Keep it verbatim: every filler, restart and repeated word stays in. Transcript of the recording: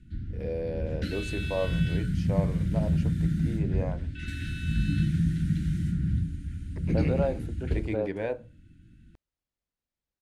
آه، لوسيفر، ويتشر. لا انا شفت كتير يعني. طب ايه رايك في بريكنج بريكنج باد؟ باد